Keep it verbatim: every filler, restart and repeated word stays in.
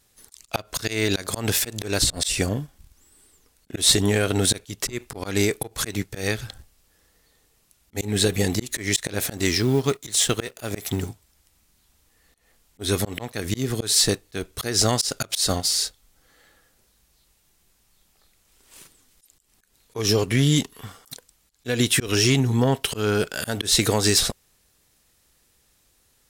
Après la grande fête de l'Ascension, le Seigneur nous a quittés pour aller auprès du Père, mais il nous a bien dit que jusqu'à la fin des jours, il serait avec nous. Nous avons donc à vivre cette présence-absence. Aujourd'hui, la liturgie nous montre un de ces grands essentiels.